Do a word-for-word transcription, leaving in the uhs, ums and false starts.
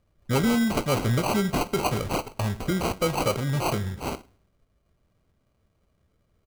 Williams has a Michelin specialist on two space shuttle missions.